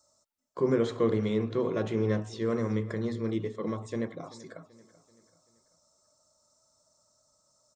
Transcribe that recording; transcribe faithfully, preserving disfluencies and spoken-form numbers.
Come lo scorrimento, la geminazione è un meccanismo di deformazione plastica.